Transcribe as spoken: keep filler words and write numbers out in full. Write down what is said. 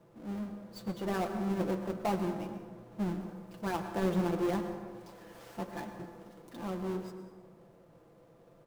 Switch it out and it will quit bugging me. Hmm. Well, there's an idea. Okay. I'll move.